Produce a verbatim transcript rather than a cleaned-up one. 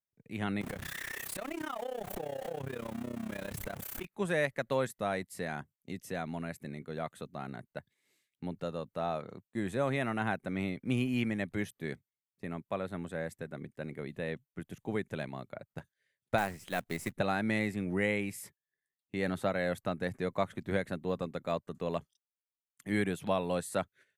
ihan niinkö, se on ihan ok ohjelma mun mielestä. Pikkusen ehkä toistaa itseään, itseään monesti niinkö jaksotaan, että, mutta tota, kyllä se on hieno nähdä, että mihin, mihin ihminen pystyy. Siinä on paljon semmoisia esteitä, mitä niinkö itse ei pystyisi kuvittelemaankaan, että pääsisi läpi. Sitten täällä Amazing Race, hieno sarja, josta on tehty jo kaksikymmentäyhdeksän tuotantokautta tuolla Yhdysvalloissa.